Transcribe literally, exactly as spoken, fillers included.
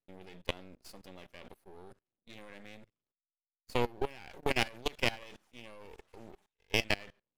where they've done something like that before. You know what I mean? So when I, when I look at it, you know, and I